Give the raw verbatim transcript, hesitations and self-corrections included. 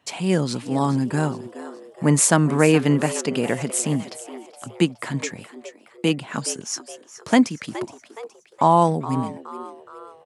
Tales of long ago, when some brave investigator had seen it. A big country, big houses, plenty people, all women.